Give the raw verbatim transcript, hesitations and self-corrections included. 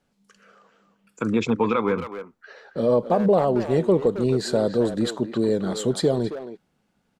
Srdečne pozdravujem. Pán Blaha, už niekoľko dní sa dosť diskutuje na sociálnych